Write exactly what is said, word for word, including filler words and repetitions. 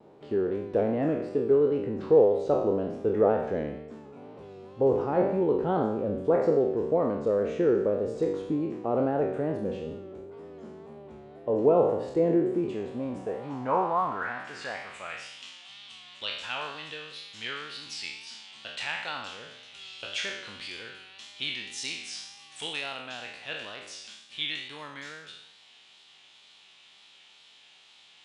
Curie Dynamic Stability Control supplements the drivetrain. Both high fuel economy and flexible performance are assured by the six-speed automatic transmission. A wealth of standard features means that you no longer have to sacrifice, like power windows, mirrors and seats, a tachometer, a trip computer, heated seats, fully automatic headlights, heated door mirrors,